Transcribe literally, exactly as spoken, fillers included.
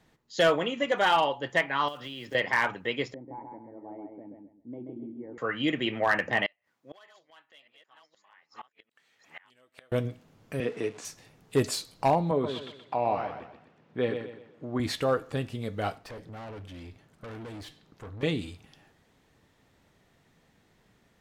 So when you think about the technologies that have the biggest impact on your life and make it easier for you to be more independent, what's one thing that comes to mind? You know, Kevin, it's it's almost odd that we start thinking about technology, or at least for me,